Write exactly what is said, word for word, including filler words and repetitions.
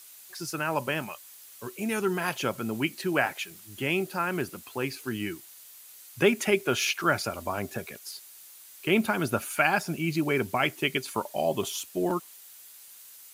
Texas and Alabama, or any other matchup in the week two action, Game Time is the place for you. They take the stress out of buying tickets. Game Time is the fast and easy way to buy tickets for all the sport,